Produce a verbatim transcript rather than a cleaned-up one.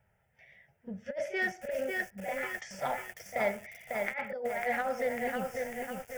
Vicious brings back Soft Cell at the warehouse in Leeds.